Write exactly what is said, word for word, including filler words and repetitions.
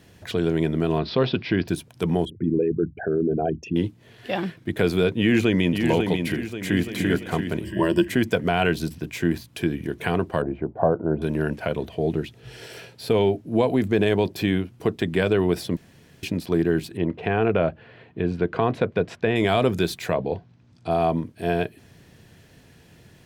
Actually living in the middle. And source of truth is the most belabored term in I T. Yeah. Because that usually means usually local means, truth, usually truth means to your company, truth. Where the truth that matters is the truth to your counterparties, your partners, and your entitled holders. So what we've been able to put together with some leaders in Canada is the concept that staying out of this trouble um, and